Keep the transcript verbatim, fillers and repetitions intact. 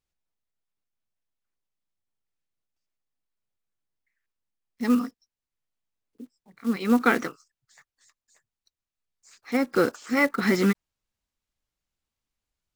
でも、でも今からでも、早く、早く始め